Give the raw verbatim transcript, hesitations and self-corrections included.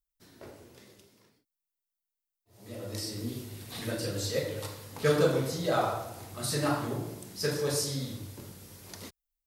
la décennie du vingtième siècle, qui ont abouti à un scénario, cette fois-ci